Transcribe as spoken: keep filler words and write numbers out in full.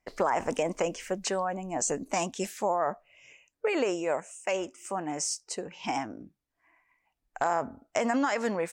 Life again, thank you for joining us, and thank you for really your faithfulness to Him. Uh, and I'm not even